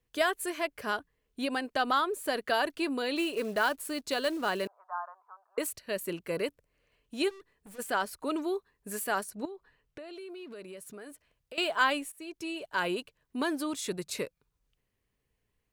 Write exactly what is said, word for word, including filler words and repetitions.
کیٛاہ ژٕ ہیٚککھا یِمَن تمام سرکار کہِ مٲلی اِمداد سۭتۍ چلن والٮ۪ن ادارن ہُنٛد لسٹ حٲصِل کٔرتھ یِم زٕ ساس کُنوُہ زٕ ساس وُہ تعلیٖمی ورۍ یَس مَنٛز اے آٮٔۍ سی ٹی ایی یٕک منظوٗر شُدٕ چھِ؟